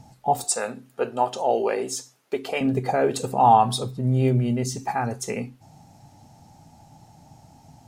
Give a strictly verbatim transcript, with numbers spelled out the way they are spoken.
often, but not always, became the coat of arms of the new municipality.